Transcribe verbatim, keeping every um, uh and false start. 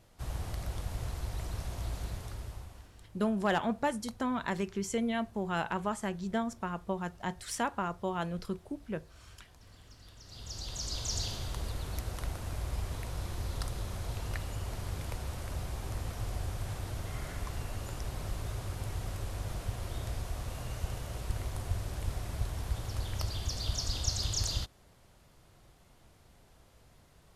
Donc voilà, on passe du temps avec le Seigneur pour euh, avoir sa guidance par rapport à, à tout ça, par rapport à notre couple.